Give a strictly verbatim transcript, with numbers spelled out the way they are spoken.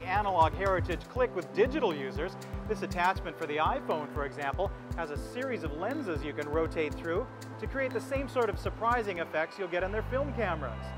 Analog heritage click with digital users. This attachment for the iPhone, for example, has a series of lenses you can rotate through to create the same sort of surprising effects you'll get in their film cameras.